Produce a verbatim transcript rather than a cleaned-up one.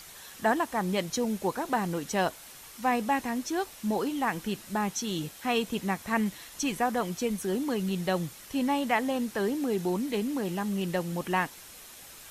Đó là cảm nhận chung của các bà nội trợ. Vài ba tháng trước, mỗi lạng thịt ba chỉ hay thịt nạc thăn chỉ dao động trên dưới mười nghìn đồng, thì nay đã lên tới mười bốn đến mười lăm nghìn đồng một lạng.